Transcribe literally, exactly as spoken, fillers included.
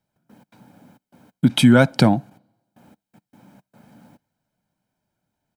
Tu attends.